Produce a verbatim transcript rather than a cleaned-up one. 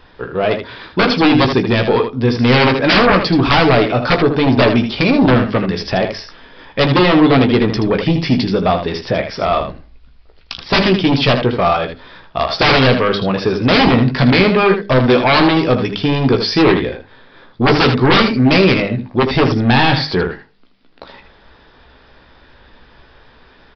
right? Let's read this example, this narrative, and I want to highlight a couple of things that we can learn from this text, and then we're going to get into what he teaches about this text. Uh, Second Kings chapter five, uh, starting at verse one, it says, Naaman, commander of the army of the king of Syria, was a great man with his master.